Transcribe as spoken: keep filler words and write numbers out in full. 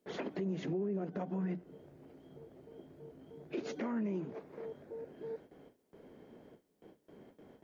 Something is moving on top of it. It's turning.